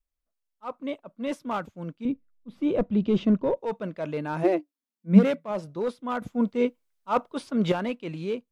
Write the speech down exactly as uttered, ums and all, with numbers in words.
आपने अपने स्मार्टफोन की उसी एप्लीकेशन को ओपन कर लेना है। मेरे पास दो स्मार्टफोन थे, आपको समझाने के लिए